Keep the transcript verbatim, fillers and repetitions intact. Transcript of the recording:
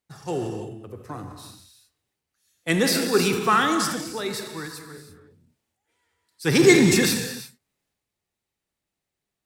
whole of a promise. And this is what he finds the place where it's written. So he didn't just